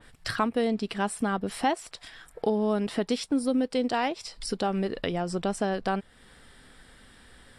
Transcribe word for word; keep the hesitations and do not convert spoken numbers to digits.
trampeln die Grasnarbe fest und verdichten somit den Deich, so damit, ja, sodass er dann